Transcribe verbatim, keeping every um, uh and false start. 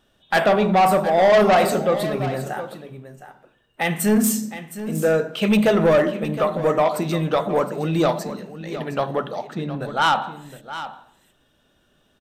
atomic mass of all the isotopes in a given sample. And since, and since in the chemical world, chemical when you talk about oxygen, you talk about only oxygen. When you talk about oxygen in the lab,